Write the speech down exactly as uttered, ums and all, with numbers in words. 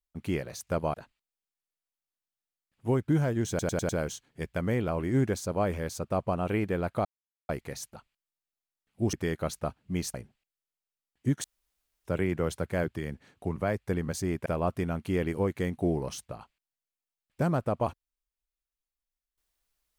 kielestä vaada. Voi pyhä jysäys, että meillä oli yhdessä vaiheessa tapana riidellä kaikesta. Ustiikasta, mistain. Yksi riidoista käytiin, kun väittelimme siitä, että latinan kieli oikein kuulostaa. Tämä tapa